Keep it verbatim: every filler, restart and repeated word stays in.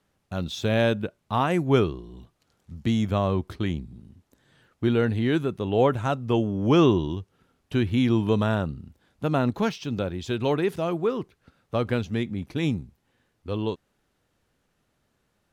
and said, I will, be thou clean. We learn here that the Lord had the will to heal the man. The man questioned that. He said, Lord, if thou wilt, thou canst make me clean. The Lord